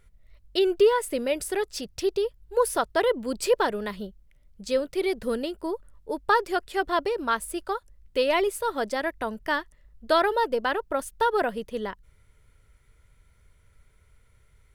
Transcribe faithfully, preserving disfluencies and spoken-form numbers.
India ସିମେଣ୍ଟସ୍‌ର ଚିଠିଟି ମୁଁ ସତରେ ବୁଝିପାରୁନାହିଁ, ଯେଉଁଥିରେ ଧୋନିଙ୍କୁ ଉପାଧ୍ୟକ୍ଷ ଭାବେ ମାସିକ ତେୟାଳିଶ ହଜାର ଟଙ୍କା ଦରମା ଦେବାର ପ୍ରସ୍ତାବ ରହିଥିଲା।